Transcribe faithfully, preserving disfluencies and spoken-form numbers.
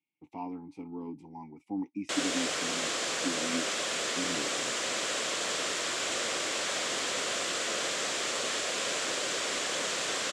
the Father and Son Rhodes, along with former E C W